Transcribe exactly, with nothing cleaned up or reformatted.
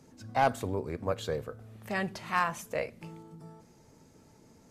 It's absolutely much safer. Fantastic.